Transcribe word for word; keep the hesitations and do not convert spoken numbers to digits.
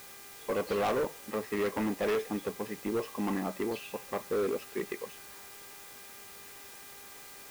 Por otro lado, recibió comentarios tanto positivos como negativos por parte de los críticos.